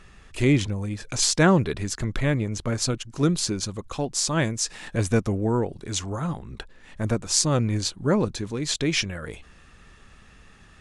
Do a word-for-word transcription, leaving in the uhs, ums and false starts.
occasionally astounded his companions by such glimpses of occult science as that the world is round and that the sun is relatively stationary.